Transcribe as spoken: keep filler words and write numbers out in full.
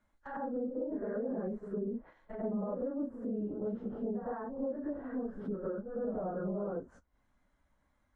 Everything very nicely, and Mother would see when she came back what a good housekeeper her daughter was.